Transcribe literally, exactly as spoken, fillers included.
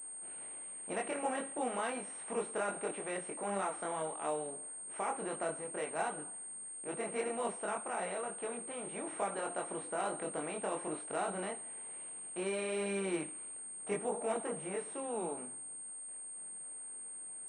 E naquele momento, por mais frustrado que eu tivesse com relação ao, ao fato de eu estar desempregado, eu tentei mostrar para ela que eu entendi o fato dela estar frustrada, que eu também estava frustrado, né? E que por conta disso